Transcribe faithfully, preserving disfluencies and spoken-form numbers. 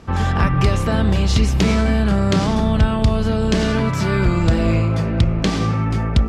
I guess that means she's feeling her own. I was a little too late.